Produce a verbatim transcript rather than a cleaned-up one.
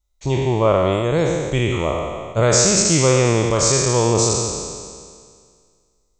Снегу в армии эр эф. Перехват. Российский военный посетовал на